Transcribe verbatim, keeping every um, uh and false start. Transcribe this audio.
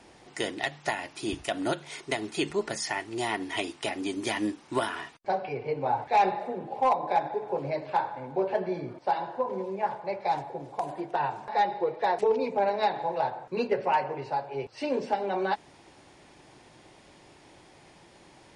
เกินอัตราที่กำหนดดังที่ผู้ประสานงานให้การยืนยันว่าสังเกตเห็นว่าการคุ้มครองการฝึกฝนแห่งชาตินี่บ่ทันดีสร้างความยุ่งยากในการคุ้มครองติดตามการกวดการบ่มีพนักงานของรัฐมีแต่ฝ่ายบริษัทเองสิ่งสั่งนำหน้า